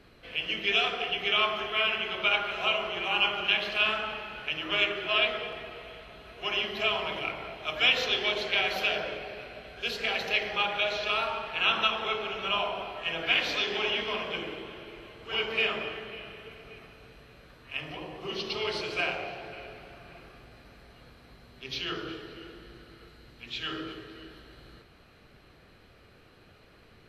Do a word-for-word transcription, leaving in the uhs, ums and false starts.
And you get up and you get off the ground and you go back to the huddle and you line up the next time and you're ready to play, what are you telling the guy? Eventually, what's the guy say? This guy's taking my best shot and I'm not whipping him at all. And eventually, what are you going to do? Whip him. And wh whose choice is that? It's yours. It's yours.